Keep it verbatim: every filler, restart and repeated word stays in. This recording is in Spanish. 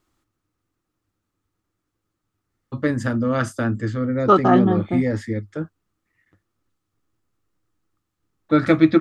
Pensando bastante sobre la Totalmente. tecnología, ¿cierto? ¿Cuál capítulo